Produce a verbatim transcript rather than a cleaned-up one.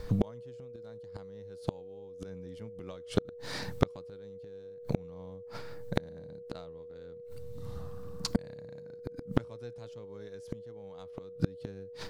تو بانکشون دیدن که همه حساب و زندگیشون بلاک شده به خاطر اینکه اونا در واقع به خاطر تشابه اسمی که با اون افرادی که